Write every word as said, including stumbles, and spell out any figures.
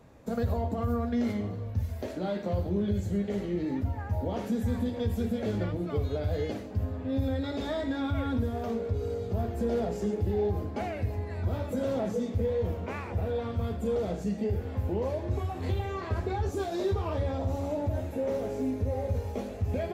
Tell me up and running like a bull is spinning. What is the thing that's sitting in the book of life? Na na na na na. What a shike, what a shike, Allah what a shike. Oh my God, that's a Ibaya. What a shike.